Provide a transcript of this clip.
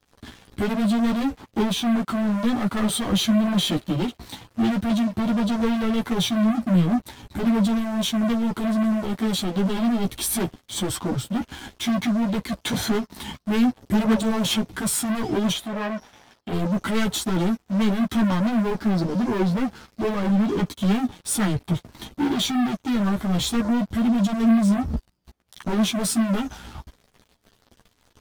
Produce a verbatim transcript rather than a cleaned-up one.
Peribacaları oluşum bakımından akarsu aşındırma şeklidir. Böyle peribacalarıyla alakalı şimdi unutmayalım. Peribacaların oluşumunda volkanizmanın arkadaşlar dolaylı bir etkisi söz konusudur. Çünkü buradaki tüfü ve peribacaların şapkasını oluşturan e, bu kayaçları verin tamamen volkanizmadır. O yüzden dolaylı bir etkiye sahiptir. Bir de şimdi ekleyelim arkadaşlar. Bu peribacalarımızın oluşmasında